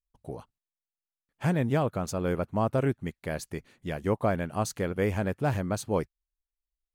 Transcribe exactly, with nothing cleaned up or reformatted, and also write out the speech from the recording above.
Kua. Hänen jalkansa löivät maata rytmikkäästi, ja jokainen askel vei hänet lähemmäs voittoa.